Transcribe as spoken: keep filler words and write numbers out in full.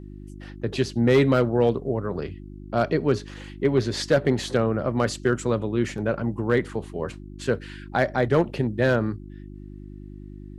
that just made my world orderly. Uh, it was it was a stepping stone of my spiritual evolution that I'm grateful for. So I, I don't condemn